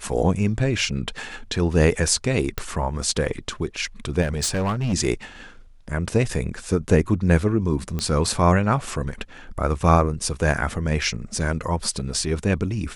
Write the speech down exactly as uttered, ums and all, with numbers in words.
for impatient, till they escape from a state which to them is so uneasy, and they think that they could never remove themselves far enough from it by the violence of their affirmations and obstinacy of their belief.